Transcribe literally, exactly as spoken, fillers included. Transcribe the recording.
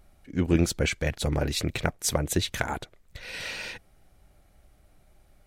Übrigens bei spätsommerlichen knapp zwanzig Grad.